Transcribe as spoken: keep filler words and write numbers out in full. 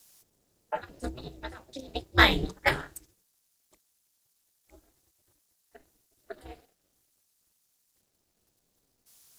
ก็จะมีมาทำคลินิกใหม่นะคะ